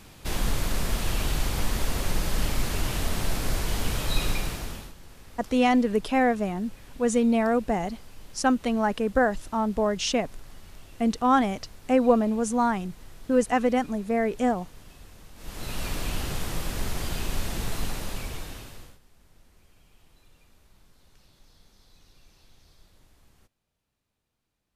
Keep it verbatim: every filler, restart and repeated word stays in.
At the end of the caravan was a narrow bed, something like a berth on board ship, and on it a woman was lying, who was evidently very ill.